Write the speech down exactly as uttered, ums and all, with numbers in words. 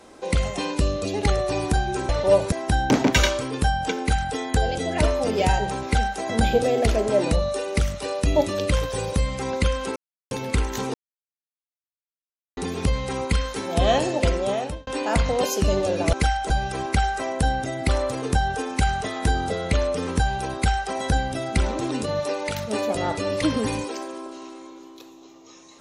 Oh. Ganito lang po yan. Mahimay na ganyan, oh. Yan, ganyan. Tapos, ganyan lang. Mm, ang sarap.